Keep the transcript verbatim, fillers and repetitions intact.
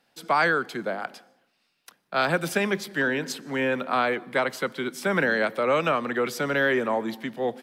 aspire to that. I had the same experience when I got accepted at seminary. I thought, oh no, I'm gonna go to seminary and all these people